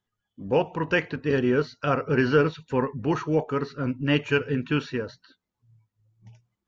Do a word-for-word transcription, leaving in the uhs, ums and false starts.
Both protected areas are reserves for bushwalkers and nature enthusiasts.